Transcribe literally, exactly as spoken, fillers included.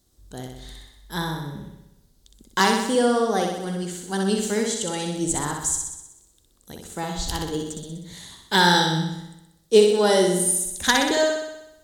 But um, I feel like when we when we first joined these apps, like fresh out of eighteen, um, it was kind of